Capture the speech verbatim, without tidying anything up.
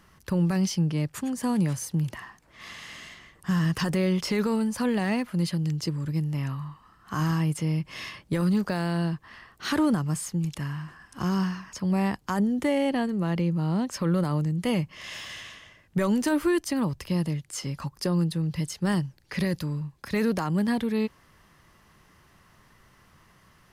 동방신기의 풍선이었습니다. 아, 다들 즐거운 설날 보내셨는지 모르겠네요. 아, 이제 연휴가 하루 남았습니다. 아, 정말 안 돼라는 말이 막 절로 나오는데 명절 후유증을 어떻게 해야 될지 걱정은 좀 되지만 그래도 그래도 남은 하루를